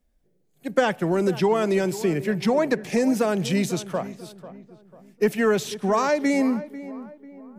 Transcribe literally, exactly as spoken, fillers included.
Get back to, we're in the joy on the unseen. If your joy depends on Jesus Christ, if you're ascribing